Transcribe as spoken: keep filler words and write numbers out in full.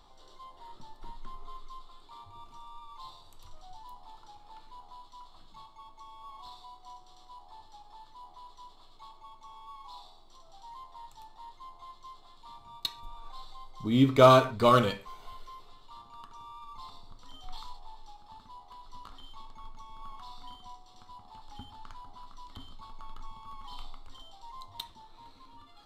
We've got Garnet.